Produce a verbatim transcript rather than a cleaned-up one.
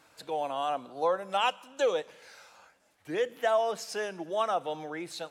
what's going on. I'm learning not to do it. Did thou send one of them recently